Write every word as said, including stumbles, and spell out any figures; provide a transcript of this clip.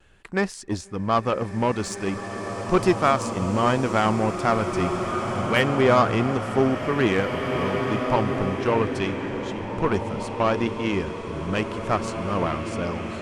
Meekness is the mother of modesty, putteth us in mind of our mortality, and when we are in the full career of worldly pomp and jollity, she putteth us by the ear, and maketh us know ourselves.